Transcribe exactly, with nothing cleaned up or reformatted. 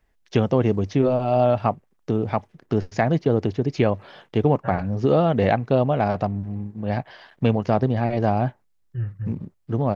Trường tôi thì buổi trưa ờ, học từ học từ sáng tới chiều rồi từ trưa tới chiều, thì có một À, khoảng giữa để ăn cơm á là tầm mười hai mười một giờ tới mười hai giờ á. ừ, ừ. Ừ, đúng rồi.